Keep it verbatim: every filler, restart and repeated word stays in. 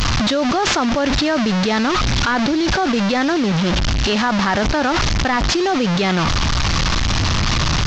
ଯୋଗ ସମ୍ପର୍କୀୟ ବିଜ୍ଞାନ ଆଧୁନିକ ବିଜ୍ଞାନ ନୁହେଁ, ଏହା ଭାରତର ପ୍ରାଚୀନ ବିଜ୍ଞାନ।